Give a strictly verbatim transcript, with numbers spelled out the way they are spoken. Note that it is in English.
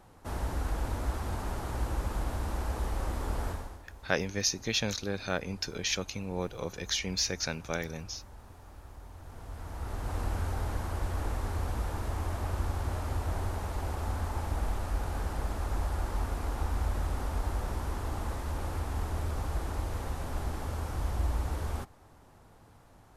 Her investigations led her into a shocking world of extreme sex and violence.